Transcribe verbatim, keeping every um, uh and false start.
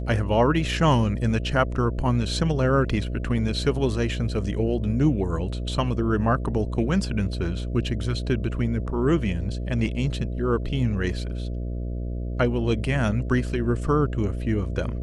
I have already shown in the chapter upon the similarities between the civilizations of the Old and New Worlds some of the remarkable coincidences which existed between the Peruvians and the ancient European races. I will again briefly refer to a few of them.